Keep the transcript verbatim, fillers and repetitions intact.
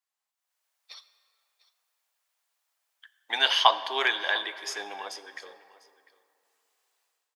مين الحنطور اللي قال لك في سن مناسب للجواز؟